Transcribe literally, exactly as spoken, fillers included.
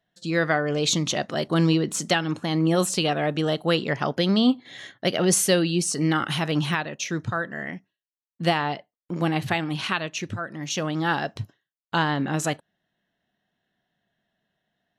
year of our relationship, like when we would sit down and plan meals together, I'd be like, wait, you're helping me? Like I was so used to not having had a true partner that when I finally had a true partner showing up, um, I was like,